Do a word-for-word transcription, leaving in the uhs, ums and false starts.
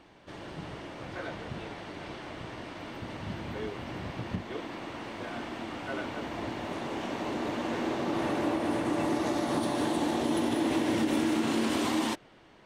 chắc là mình nhìn đều yếu chắc là thật